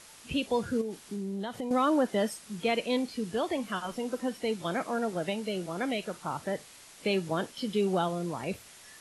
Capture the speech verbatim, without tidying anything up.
people who, nothing wrong with this, get into building housing because they want to earn a living, they want to make a profit, they want to do well in life.